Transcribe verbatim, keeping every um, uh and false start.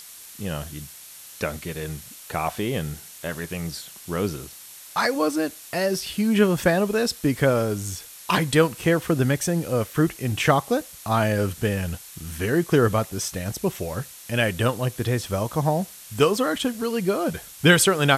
you know, you dunk it in coffee and everything's roses. I wasn't as huge of a fan of this because I don't care for the mixing of fruit and chocolate. I have been very clear about this stance before, and I don't like the taste of alcohol. Those are actually really good. They're certainly not